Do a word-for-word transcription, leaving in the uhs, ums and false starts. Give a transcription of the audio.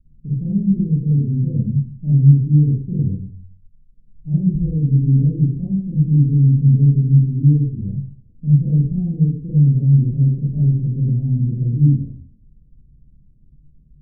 The same people again and his real children. Unemployed will be those constantly being converted into wheelchair, and so a tiny external value takes the place of the demand of a leader.